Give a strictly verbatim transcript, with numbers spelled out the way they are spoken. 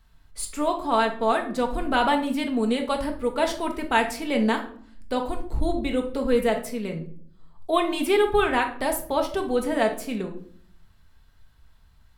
Stroke হওয়ার পর যখন বাবা নিজের মনের কথা প্রকাশ করতে পারছিলেন না, তখন খুব বিরক্ত হয়ে যাচ্ছিলেন। ওঁর নিজের ওপর রাগটা স্পষ্ট বোঝা যাচ্ছিল।